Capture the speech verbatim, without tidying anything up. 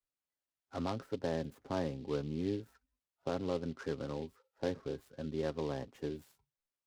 Amongst the bands playing were Muse, Fun Lovin' Criminals, Faithless and The Avalanches.